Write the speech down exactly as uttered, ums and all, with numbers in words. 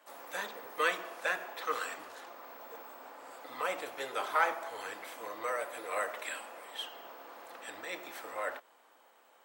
That might, that time might have been the high point for American art galleries, and maybe for art